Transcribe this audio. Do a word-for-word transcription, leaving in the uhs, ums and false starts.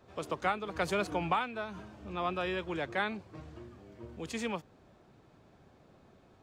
pues tocando las canciones con banda, una banda ahí de Culiacán, muchísimos.